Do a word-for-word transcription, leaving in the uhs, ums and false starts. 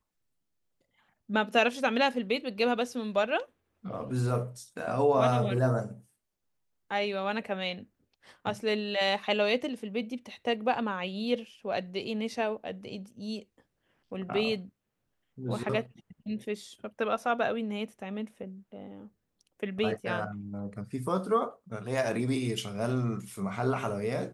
ما بتعرفش تعملها في البيت، بتجيبها بس من بره. اه بالظبط، وانا هو برضه. بلبن. ايوه وانا كمان. اصل الحلويات اللي في البيت دي بتحتاج بقى معايير، وقد ايه نشا وقد ايه دقيق اه والبيض وحاجات بالظبط. تنفش، فبتبقى صعبة قوي ان هي تتعمل في ال- في البيت يعني. كان كان في فترة كان ليا قريبي شغال في محل حلويات،